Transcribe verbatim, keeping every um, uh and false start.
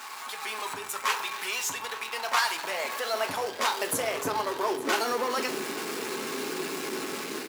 Beam of bits of fifty piece, leaving the beat in the body bag, feeling like whole poppin' tags. I'm on a roll, not on a roll like a